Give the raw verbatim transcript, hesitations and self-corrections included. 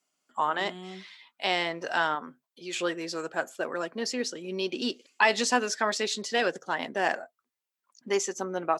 on it. Mm. And um, usually these are the pets that were like, no, seriously, you need to eat. I just had this conversation today with a client that they said something about